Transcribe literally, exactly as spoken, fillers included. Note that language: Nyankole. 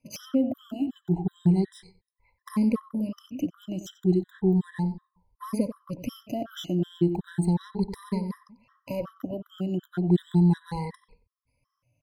guhumura gye kandi ogundi tigwine ekigurikuhumuramu. Waza kuguteeka oshemereire kubanza wagutoorana ahabw'okuba gumwe niguba gurimu amabaare.